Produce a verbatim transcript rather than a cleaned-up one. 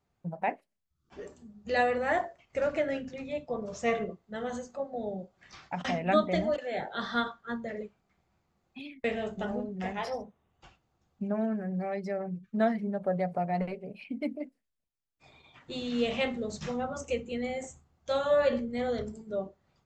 como tal. La verdad, creo que no incluye conocerlo, nada más es como, Hasta ay, no adelante, tengo ¿no? idea, ajá, ándale, pero está No muy manches. caro. No, no, no, yo no sé si no podría pagar ese. Y ejemplos, supongamos que tienes todo el dinero del mundo